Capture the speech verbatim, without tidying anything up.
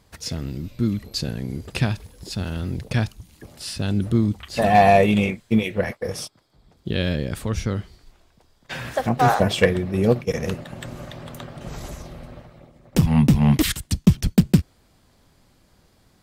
and boots and cats and cats and boots. Yeah, uh, you need you need practice. Yeah, yeah, for sure. Don't be frustrated, you'll get it.